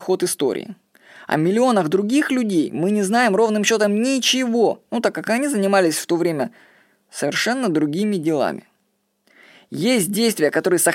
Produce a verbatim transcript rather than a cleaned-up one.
ход истории. О миллионах других людей мы не знаем ровным счетом ничего, ну так как они занимались в то время совершенно другими делами. Есть действия, которые сохраняются